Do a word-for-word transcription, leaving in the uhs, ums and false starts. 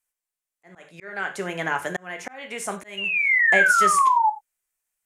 and like, you're not doing enough. And then when I try to do something, it's just